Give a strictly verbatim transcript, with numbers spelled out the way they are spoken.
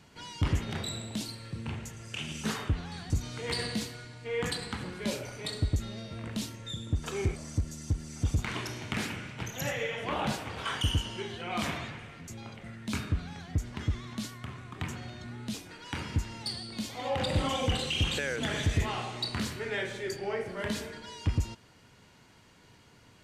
There's. In that shit, boys, right?